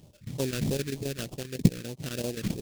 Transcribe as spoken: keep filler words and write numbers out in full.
خلاصه روز رفتن به تهران فرارش بود.